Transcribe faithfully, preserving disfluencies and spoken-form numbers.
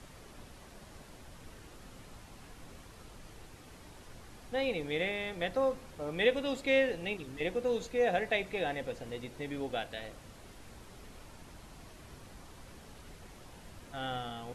नहीं नहीं, मेरे मैं तो मेरे को तो उसके नहीं नहीं मेरे को तो उसके हर टाइप के गाने पसंद है जितने भी वो गाता है। हाँ